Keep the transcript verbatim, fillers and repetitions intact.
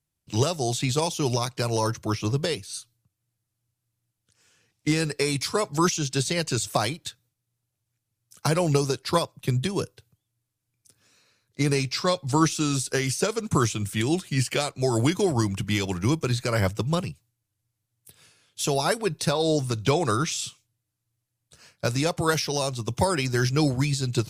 levels, he's also locked down a large portion of the base. In a Trump versus DeSantis fight, I don't know that Trump can do it. In a Trump versus a seven-person field, he's got more wiggle room to be able to do it, but he's got to have the money. So I would tell the donors at the upper echelons of the party, there's no reason to